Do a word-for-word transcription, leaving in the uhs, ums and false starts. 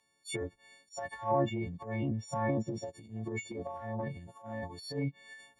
Psychology and Brain Sciences at the University of Iowa in Iowa City.